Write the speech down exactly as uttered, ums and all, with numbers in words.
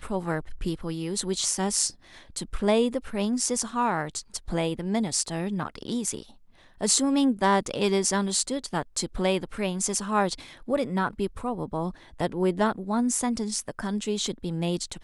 proverb people use which says, "To play the prince is hard, to play the minister not easy." Assuming that it is understood that to play the prince is hard, would it not be probable that with that one sentence the country should be made to